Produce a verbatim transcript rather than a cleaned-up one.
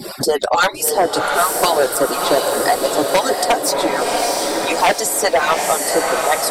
and armies had to throw bullets at each other, and if a bullet touched you, you had to sit out until the next